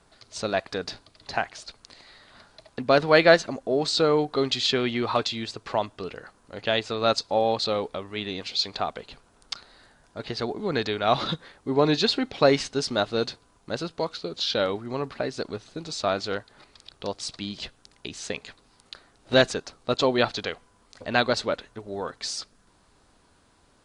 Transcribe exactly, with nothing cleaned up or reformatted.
selected text. And by the way, guys, I'm also going to show you how to use the prompt builder. Okay, so that's also a really interesting topic. Okay, so what we want to do now, we want to just replace this method, messagebox.show, we want to replace it with synthesizer.speak async. That's it. That's all we have to do. And now guess what? It works.